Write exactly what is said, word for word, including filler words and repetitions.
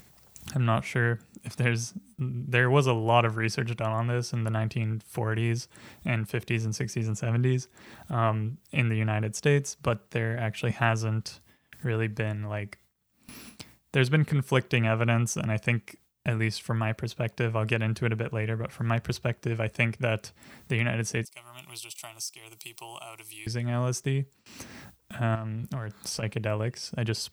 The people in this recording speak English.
I'm not sure if there's, there was a lot of research done on this in the nineteen forties and fifties and sixties and seventies um, in the United States, but there actually hasn't really been like, there's been conflicting evidence. And I think, at least from my perspective, I'll get into it a bit later, but from my perspective, I think that the United States government was just trying to scare the people out of using L S D um, or psychedelics. I just